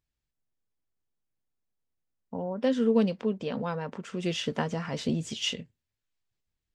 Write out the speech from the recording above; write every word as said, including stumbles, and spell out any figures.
哦，但是如果你不点外卖，不出去吃，大家还是一起吃。